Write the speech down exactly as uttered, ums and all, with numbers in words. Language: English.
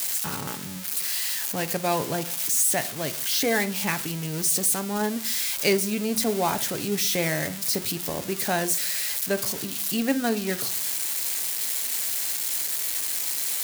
um, like about like set, like sharing happy news to someone, is you need to watch what you share to people, because the even though you're